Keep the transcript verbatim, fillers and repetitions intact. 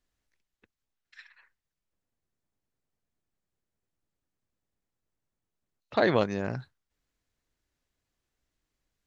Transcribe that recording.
Tayvan ya.